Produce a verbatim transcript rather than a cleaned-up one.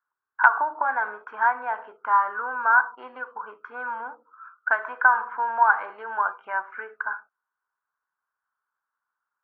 Hakukuwa na mitihani ya kitaaluma ili kuhitimu katika mfumo wa elimu wa Kiafrika.